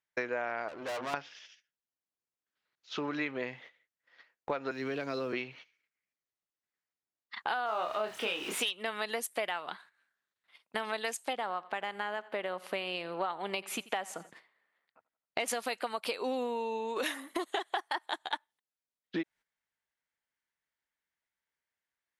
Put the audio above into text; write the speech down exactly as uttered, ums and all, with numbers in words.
de la, la más sublime cuando liberan a Dobby. Oh, ok, sí, no me lo esperaba. No me lo esperaba para nada, pero fue, wow, un exitazo. Eso fue como que, uh. Sí.